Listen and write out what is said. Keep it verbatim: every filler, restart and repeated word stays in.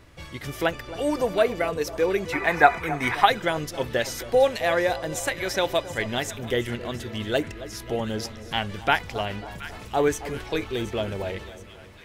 You can flank all the way around this building to end up in the high grounds of their spawn area and set yourself up for a nice engagement onto the late spawners and backline. I was completely blown away.